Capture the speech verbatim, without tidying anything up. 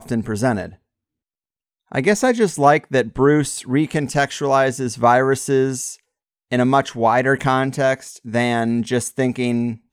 often presented. I guess I just like that Bruce recontextualizes viruses in a much wider context than just thinking